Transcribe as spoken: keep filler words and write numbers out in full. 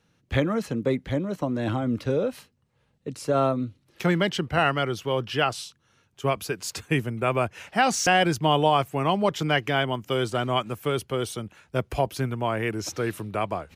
Penrith and beat Penrith on their home turf. It's um. Can we mention Parramatta as well, just to upset Stephen Dubbo? How sad is my life when I'm watching that game on Thursday night and the first person that pops into my head is Steve from Dubbo?